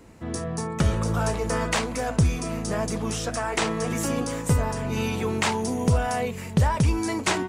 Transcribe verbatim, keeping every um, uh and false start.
Di ko kaya natanggapin na di mo siya kayang alisin sa iyong buhay. Laging nandiyan